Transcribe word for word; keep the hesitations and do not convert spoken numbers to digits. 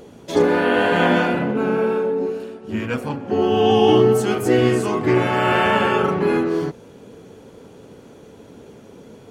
Sterne, jeder von uns hört sie so gerne.